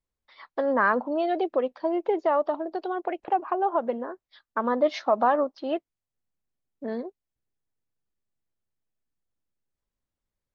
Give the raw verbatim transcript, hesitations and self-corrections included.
মানে না ঘুমিয়ে যদি পরীক্ষা দিতে যাও তাহলে তো তোমার পরীক্ষাটা ভালো হবে না। আমাদের সবার উচিত। হুম।